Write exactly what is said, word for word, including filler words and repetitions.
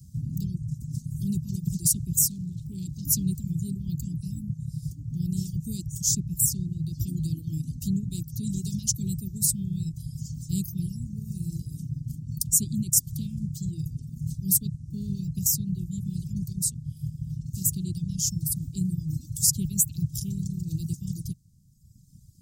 Donc, on n'est pas à l'abri de ça, personne. Peu importe si on est en ville ou en campagne, on, est, on peut être touché par ça, là, de près ou de loin. Là. Puis nous, ben, écoutez, les dommages collatéraux sont euh, incroyables. Là, euh, c'est inexplicable, puis euh, on ne souhaite pas à personne de vivre un drame comme ça, parce que les dommages sont, sont énormes. Tout ce qui reste après là, le départ de quelqu'un.